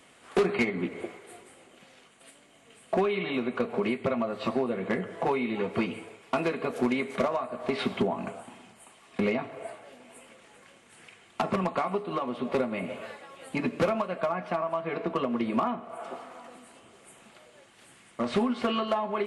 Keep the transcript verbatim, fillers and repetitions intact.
ஒரு கேள்வி, கோயிலில் இருக்கக்கூடிய பிரமத சகோதரர்கள் கோயிலில போய் அங்க இருக்கக்கூடிய பிரவாகத்தை சுத்துவாங்க இல்லையா? அப்ப நம்ம காபத்துல்லாவை சுத்துறமே, இது பிரமத கலாச்சாரமாக எடுத்துக்கொள்ள முடியுமா? ரசூல் ஸல்லல்லாஹு அலைஹி